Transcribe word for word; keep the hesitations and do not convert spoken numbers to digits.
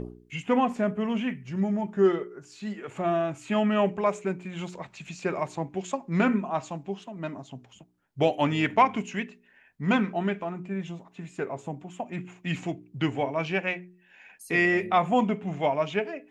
Justement, c'est un peu logique, du moment que si, enfin, si on met en place l'intelligence artificielle à cent pour cent, même à cent pour cent, même à cent pour cent, bon, on n'y est pas tout de suite, même en mettant l'intelligence artificielle à cent pour cent, il, f- il faut devoir la gérer. C'est Et vrai. avant de pouvoir la gérer,